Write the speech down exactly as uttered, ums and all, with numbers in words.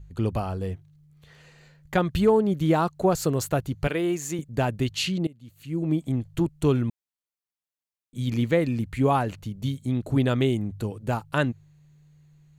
globale. Campioni di acqua sono stati presi da decine di fiumi in tutto il mondo. I livelli più alti di inquinamento da anni